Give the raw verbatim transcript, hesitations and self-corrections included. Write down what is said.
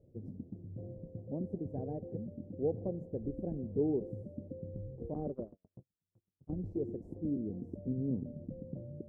Once it is awakened, opens the different doors for the conscious experience in you.